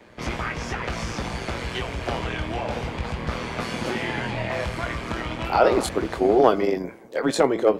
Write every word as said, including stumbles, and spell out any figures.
I think it's pretty cool. I mean, every time we come